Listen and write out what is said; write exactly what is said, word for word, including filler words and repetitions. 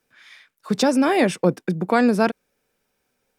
Хоча, знаєш, от буквально зараз